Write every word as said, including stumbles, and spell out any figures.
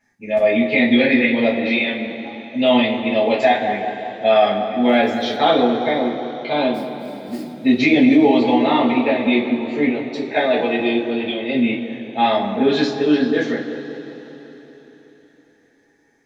You know, like you can't do anything without the G M knowing, you know, what's happening. Um, whereas in Chicago, it was kind of, kind of, the G M knew what was going on, but he kind of gave people freedom to kind of like what they did, what they do in Indy. Um, but it was just, it was just different.